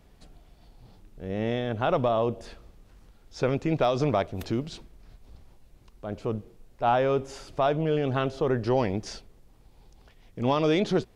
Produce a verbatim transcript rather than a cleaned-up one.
and had about seventeen thousand vacuum tubes, bunch of diodes, five million hand soldered joints. And one of the interesting